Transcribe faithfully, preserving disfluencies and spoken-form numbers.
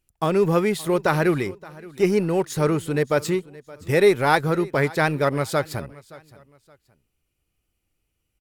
अनुभवी श्रोताहरूले केही नोट्सहरू सुनेपछि धेरै रागहरू पहिचान गर्न सक्छन्।